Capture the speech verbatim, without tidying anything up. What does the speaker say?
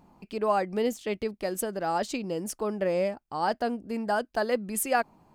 ಬ್ಯಾಂಕಿರೋ administrative ಕೆಲ್ಸದ್ ರಾಶಿ ನೆನ್ಸ್ಕೊಂಡ್ರೆ ಆತಂಕ್ದಿಂದ ತಲೆ ಬಿಸಿ ಆಗ್